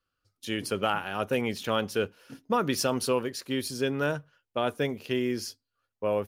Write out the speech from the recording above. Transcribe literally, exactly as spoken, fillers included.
due to that. I think he's trying to, might be some sort of excuses in there, but I think he's, well, if